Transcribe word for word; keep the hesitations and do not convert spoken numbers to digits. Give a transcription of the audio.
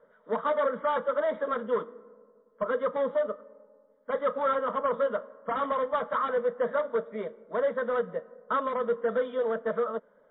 وخبر الفاسق ليس مردود، فقد يكون صدق، قد يكون هذا الخبر صدق، فأمر الله تعالى بالتثبت فيه وليس برده، أمر بالتبين والتثبت.